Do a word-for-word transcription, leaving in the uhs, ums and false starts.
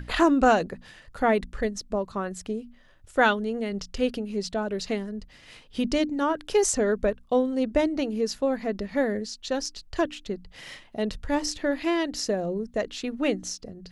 "Kambug!" cried Prince Bolkónski, frowning and taking his daughter's hand. He did not kiss her, but only bending his forehead to hers, just touched it, and pressed her hand so that she winced and